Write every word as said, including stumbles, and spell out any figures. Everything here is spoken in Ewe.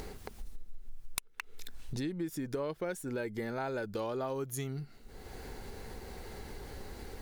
G B C dɔwɔƒe si le Gɛnla le dɔwɔlawo dim.